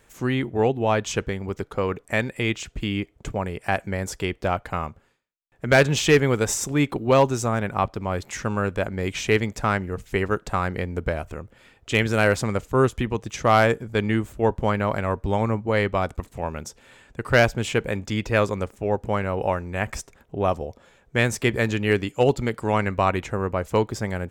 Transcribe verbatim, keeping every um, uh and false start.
free worldwide shipping with the code N H P twenty at manscaped dot com. Imagine shaving with a sleek, well-designed, and optimized trimmer that makes shaving time your favorite time in the bathroom. James and I are some of the first people to try the new four point oh and are blown away by the performance. The craftsmanship and details on the four point oh are next level. Manscaped engineered the ultimate groin and body trimmer by focusing on